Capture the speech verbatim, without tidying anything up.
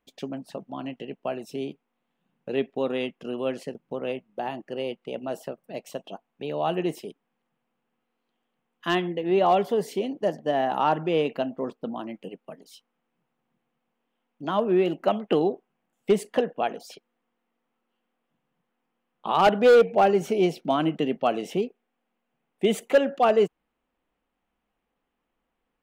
instruments of monetary policy, repo rate, reverse repo rate, bank rate, M S F, et cetera. We have already seen. And we also seen that the R B I controls the monetary policy. Now we will come to fiscal policy. R B I policy is monetary policy. Fiscal policy